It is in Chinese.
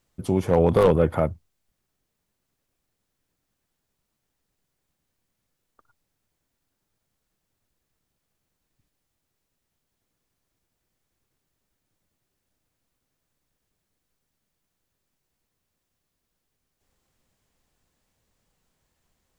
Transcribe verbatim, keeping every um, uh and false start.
足球我都有在看。